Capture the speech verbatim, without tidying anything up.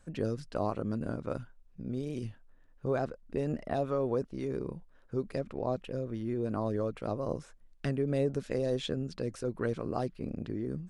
Jove's daughter Minerva, me, who have been ever with you, who kept watch over you in all your troubles, and who made the Phaeacians take so great a liking to you.